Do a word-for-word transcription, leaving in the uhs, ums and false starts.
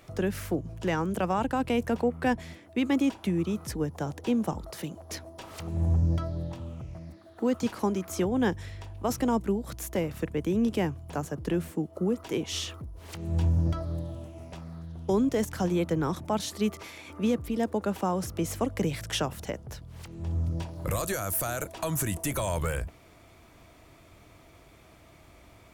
Trüffel. Leandra Varga geht schauen, wie man die teure Zutat im Wald findet. Gute Konditionen. Was genau braucht es denn für Bedingungen, dass ein Trüffel gut ist? Und eskaliert der Nachbarstreit, wie die Pfeilenbogenfalls bis vor Gericht geschafft hat. Radio F R am Freitagabend.